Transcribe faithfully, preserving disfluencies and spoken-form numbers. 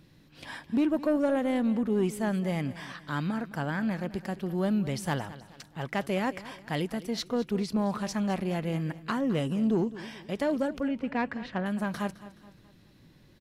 Bilboko udalaren buru izan den hamarkadan errepikatu duen bezala. Alkateak kalitatezko turismo jasangarriaren alde egin du eta udal politikak zalantzan jartzen